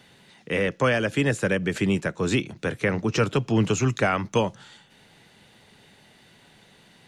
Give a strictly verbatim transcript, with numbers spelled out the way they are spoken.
E poi alla fine sarebbe finita così, perché a un certo punto sul campo